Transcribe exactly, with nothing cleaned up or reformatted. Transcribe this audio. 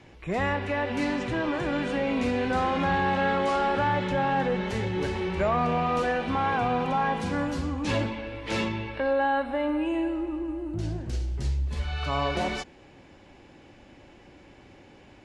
Can't get used to losing you no matter what I try to do. Gonna live my whole life through loving you. Call that